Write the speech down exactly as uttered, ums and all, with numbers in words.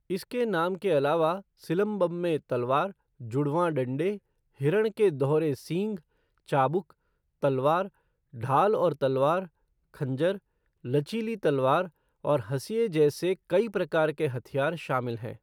इसके नाम के अलावा सिलंबम में तलवार, जुड़वां डंडे, हिरण के दोहरे सींग, चाबुक, तलवार, ढाल और तलवार, खंजर, लचीली तलवार और हंसिया जैसे कई प्रकार के हथियार शामिल हैं।